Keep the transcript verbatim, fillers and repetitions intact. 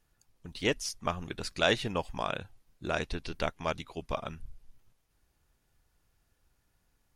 Und jetzt machen wir das Gleiche noch mal, leitete Dagmar die Gruppe an.